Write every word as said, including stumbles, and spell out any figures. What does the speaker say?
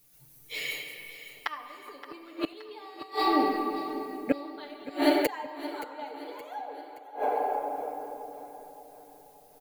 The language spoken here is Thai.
อ่านหนังสือพิมพ์วันนี้หรือยังรู้ไหมรู้กลายเป็นข่าวใหญ่ไปแล้ว